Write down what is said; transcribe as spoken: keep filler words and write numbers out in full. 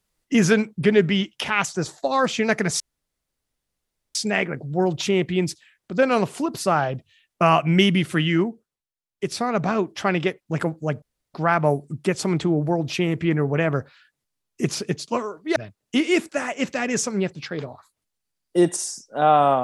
isn't going to be cast as far. So you're not going to snag like world champions. But then on the flip side, uh, maybe for you, it's not about trying to get like a, like grab a, get someone to a world champion or whatever. It's, it's, yeah, if that, if that is something you have to trade off. It's, uh,